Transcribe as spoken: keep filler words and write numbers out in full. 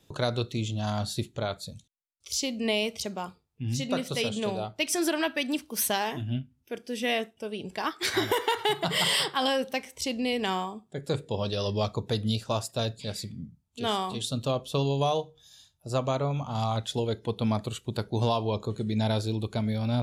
Krát do týždňa si v práci. Tři dny třeba. Mm, Tři dny v týdnu. Teď jsem zrovna pět dní v kuse, mm-hmm. protože je to výjimka. Ale tak tři dny, no. Tak to je v pohodě, lebo ako päť dní chlastať, ja si tiež, no. tiež som to absolvoval za barom a človek potom má trošku takú hlavu, ako keby narazil do kamiona.